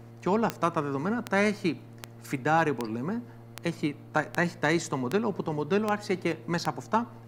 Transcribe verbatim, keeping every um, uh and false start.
Και όλα αυτά τα δεδομένα τα έχει φιντάρει, όπως λέμε, έχει, τα, τα έχει ταΐσει το μοντέλο, όπου το μοντέλο άρχισε και μέσα από αυτά